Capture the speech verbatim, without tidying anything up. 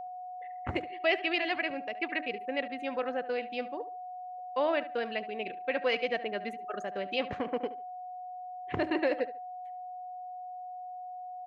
Pues que mira la pregunta, ¿qué prefieres? ¿Tener visión borrosa todo el tiempo o ver todo en blanco y negro? Pero puede que ya tengas visión borrosa todo el tiempo.